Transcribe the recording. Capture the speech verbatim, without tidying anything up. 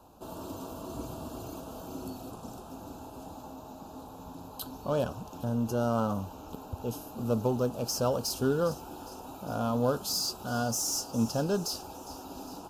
Oh yeah, and uh, if the Bulldog X L extruder uh, works as intended,